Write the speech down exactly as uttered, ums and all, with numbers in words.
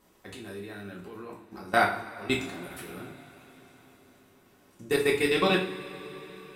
aquí la dirían en el pueblo, maldad política me refiero, ¿eh? Desde que llegó de